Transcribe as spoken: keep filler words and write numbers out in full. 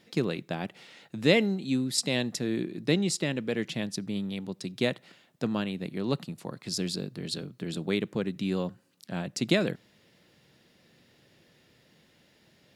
articulate that, then you stand to then you stand a better chance of being able to get the money that you're looking for, because there's a there's a there's a way to put a deal uh, together.